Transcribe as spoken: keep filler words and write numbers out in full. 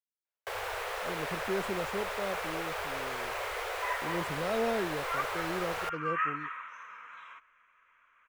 A lo mejor pides una sopa, pides eh, una ensalada y aparte ir acompañado con